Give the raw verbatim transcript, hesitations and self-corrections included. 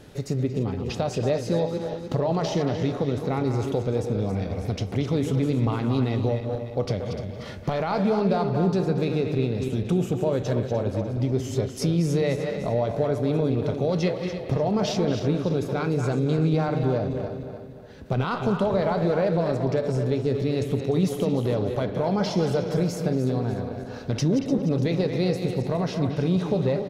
Deficit biti manji. Šta se desilo? Promašio na prihodnoj strani za sto pedeset miliona evra. Znači, prihodi su bili manji nego očekivani. Pa je radio onda budžet za dve hiljade trinaestu i tu su povećani porezi. Digle su se akcize, ovaj, porez na imovinu takođe. Promašio na prihodnoj strani za milijardu evra. Pa nakon toga je radio rebalans budžeta za dve hiljade trinaestu po istom modelu, pa je promašio za trista miliona evra. Znači, ukupno dve hiljade trinaeste smo promašili prihode